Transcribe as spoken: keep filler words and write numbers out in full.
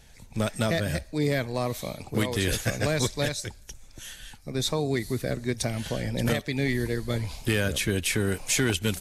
Not not had, bad. We had a lot of fun. We, we did. Had fun. Last last well, this whole week we've had a good time playing. And Happy New Year to everybody. Yeah, yep. sure, sure, sure. It's been